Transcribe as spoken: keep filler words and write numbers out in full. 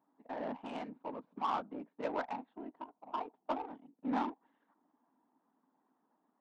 a handful of small dicks that were actually quite fun, you know.